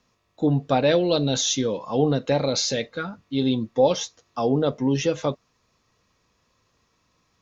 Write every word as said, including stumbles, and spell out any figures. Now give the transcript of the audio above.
Compareu la nació a una terra seca i l'impost a una pluja fecunda.